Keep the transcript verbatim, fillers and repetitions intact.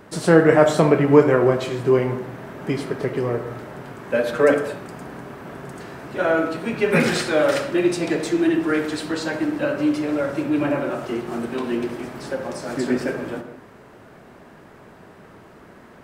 It's necessary to have somebody with her when she's doing these particular. That's correct. Uh, could we give a, just uh, maybe take a two-minute break just for a second, uh, Dean Taylor? I think we might have an update on the building if you step outside. Excuse me a second, John.